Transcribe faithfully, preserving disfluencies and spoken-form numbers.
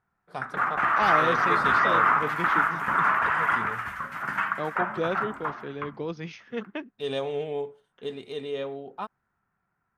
Carta Ah, é, sei, sei, sei. É divertido. É um completo, ele é igualzinho. Ele é um... Ele, ele é o... Ah,